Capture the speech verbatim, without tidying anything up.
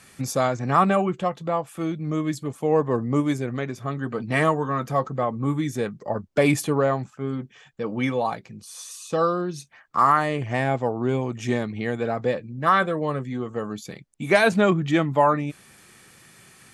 size. And I know we've talked about food and movies before, but movies that have made us hungry. But now we're going to talk about movies that are based around food that we like. And sirs, I have a real gem here that I bet neither one of you have ever seen. You guys know who Jim Varney is?